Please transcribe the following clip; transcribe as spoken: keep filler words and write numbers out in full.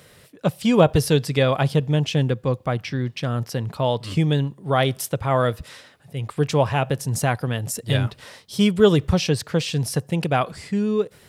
A few episodes ago, I had mentioned a book by Drew Johnson called mm. Human Rights, The Power of, I think, Ritual Habits and Sacraments. Yeah. And he really pushes Christians to think about who